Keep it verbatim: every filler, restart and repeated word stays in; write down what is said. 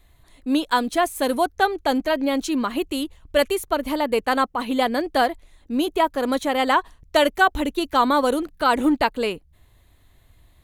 मी आमच्या सर्वोत्तम तंत्रज्ञांची माहिती प्रतिस्पर्ध्याला देताना पाहिल्यानंतर मी त्या कर्मचाऱ्याला तडकाफडकी कामावरून काढून टाकले.